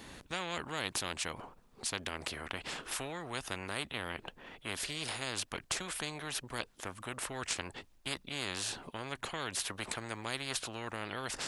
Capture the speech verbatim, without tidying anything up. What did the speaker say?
"Thou art right, Sancho," said Don Quixote, "for with a knight-errant, if he has but two fingers' breadth of good fortune, it is on the cards to become the mightiest lord on earth,